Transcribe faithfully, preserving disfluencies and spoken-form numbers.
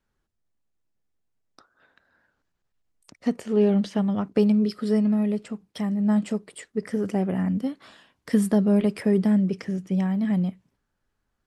Katılıyorum sana bak benim bir kuzenim öyle çok kendinden çok küçük bir kızla evlendi. Kız da böyle köyden bir kızdı yani hani